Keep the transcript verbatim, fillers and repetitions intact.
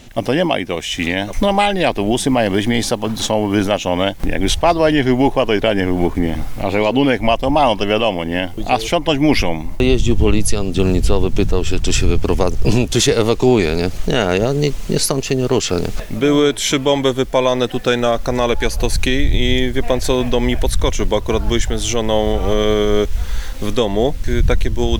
No to nie ma litości, nie? Normalnie autobusy mają być, miejsca są wyznaczone. Jak już spadła i nie wybuchła, to i ta nie wybuchnie. A że ładunek ma, to ma, no to wiadomo, nie? A sprzątnąć muszą. Jeździł policjant dzielnicowy, pytał się, czy się wyprowadza, czy się ewakuuje, nie? Nie, ja nie, nie stąd się nie ruszę, nie? Były trzy bomby wypalane tutaj na kanale Piastowskiej i wie pan co, dom mi podskoczył, bo akurat byliśmy z żoną yy, w domu. Takie było